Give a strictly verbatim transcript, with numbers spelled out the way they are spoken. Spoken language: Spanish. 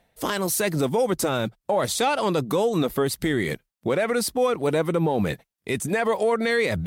final seconds of overtime, or a shot on the goal in the first period. Whatever the sport, whatever the moment, it's never ordinary at